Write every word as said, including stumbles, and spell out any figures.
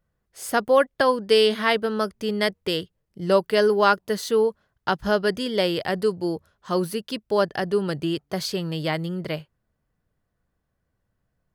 Support ꯇꯧꯗꯦ ꯍꯥꯏꯕꯃꯛꯇꯤ ꯅꯠꯇꯦ, local ꯋꯥꯛꯇꯁꯨ ꯑꯐꯕꯗꯤ ꯂꯩ ꯑꯗꯨꯕꯨ ꯍꯧꯖꯤꯛꯀꯤ ꯄꯣꯠ ꯑꯗꯨꯃꯗꯤ ꯇꯁꯦꯡꯅ ꯌꯥꯅꯤꯡꯗ꯭ꯔꯦ꯫